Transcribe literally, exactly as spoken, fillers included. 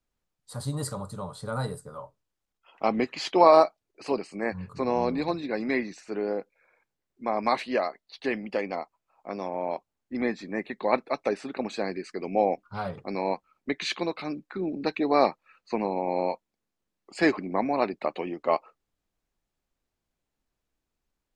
写真でしかもちろん知らないですけど。あ、メキシコは、そうですね。うん、その、日うん、本人がイメージする、まあ、マフィア、危険みたいな、あのーイメージね、結構あ、あったりするかもしれないですけども、はい。あの、メキシコのカンクンだけは、その、政府に守られたというか、